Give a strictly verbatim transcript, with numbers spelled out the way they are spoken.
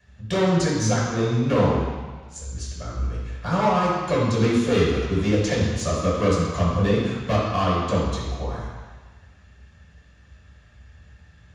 "Don't exactly know," said Mister Bounderby, "how I come to be favoured with the attendance of the present company, but I don't inquire."